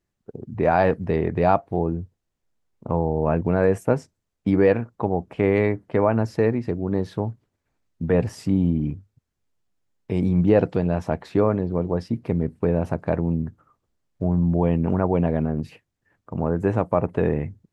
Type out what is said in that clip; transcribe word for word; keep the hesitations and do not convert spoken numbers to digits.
de, A- de, de Apple o alguna de estas y ver como qué, qué van a hacer y según eso ver si eh, invierto en las acciones o algo así que me pueda sacar un, un buen, una buena ganancia. Como desde esa parte de,